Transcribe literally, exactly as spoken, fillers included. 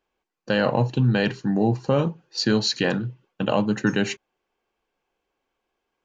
They are often made from wolf fur, seal skin, and other traditional.